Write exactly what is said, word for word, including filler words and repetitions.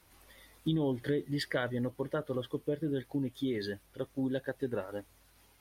Inoltre gli scavi hanno portato alla scoperta di alcune chiese, tra cui la cattedrale.